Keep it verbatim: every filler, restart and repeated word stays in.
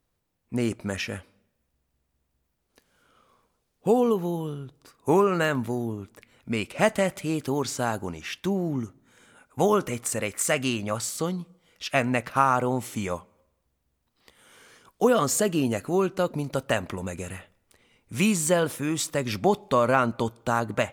Népmese. Hol volt, hol nem volt, még hetet-hét országon is túl, volt egyszer egy szegény asszony, s ennek három fia. Olyan szegények voltak, mint a templomegere. Vízzel főztek, s bottal rántották be,